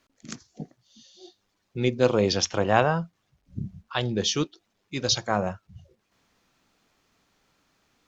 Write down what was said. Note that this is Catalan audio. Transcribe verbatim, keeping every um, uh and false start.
Nit de Reis estrellada, any d'eixut i de secada.